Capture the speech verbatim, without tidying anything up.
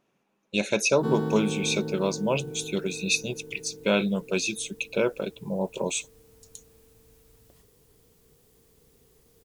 Я хотел бы, пользуясь этой возможностью, разъяснить принципиальную позицию Китая по этому вопросу.